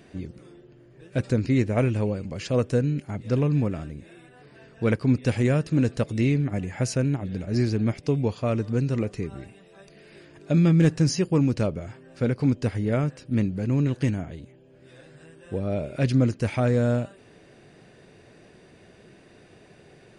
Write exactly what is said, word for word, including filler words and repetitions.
التنفيذ على الهواء مباشرة عبد الله المولاني. ولكم التحيات من التقديم علي حسن، عبد العزيز المحطب، وخالد بندر العتيبي. أما من التنسيق والمتابعة فلكم التحيات من بنون القناعي. وأجمل التحايا